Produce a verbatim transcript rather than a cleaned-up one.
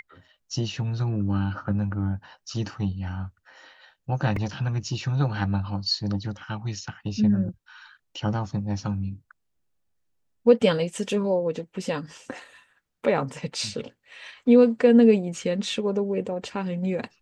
鸡胸肉啊和那个鸡腿呀、我感觉它那个鸡胸肉还蛮好吃的，就它会撒一些那个嗯，调料粉在上面。我点了一次之后，我就不想不想再吃了，因为跟那个以前吃过的味道差很远。